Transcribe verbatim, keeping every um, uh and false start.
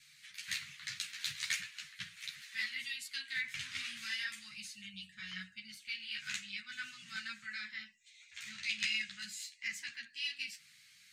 पहले जो इसका कैट फूड मंगवाया वो इसने नहीं खाया, फिर इसके लिए अब ये वाला मंगवाना पड़ा है, क्योंकि ये बस ऐसा करती है कि